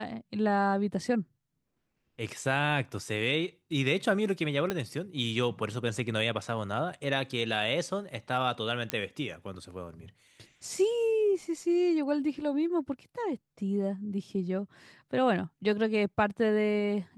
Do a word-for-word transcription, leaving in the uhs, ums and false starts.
en la habitación. Exacto, se ve. Y de hecho, a mí lo que me llamó la atención, y yo por eso pensé que no había pasado nada, era que la Eson estaba totalmente vestida cuando se fue a dormir. Sí, sí, sí, yo igual dije lo mismo. ¿Por qué está vestida? Dije yo. Pero bueno, yo creo que es parte de